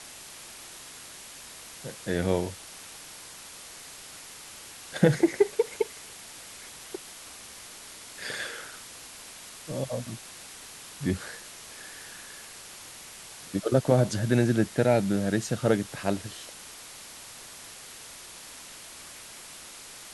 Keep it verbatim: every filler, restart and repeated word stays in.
ايه هو؟ اه. بي- بيقول لك واحد صاحبي نزل الترعه بهاريسيا خرج التحلل.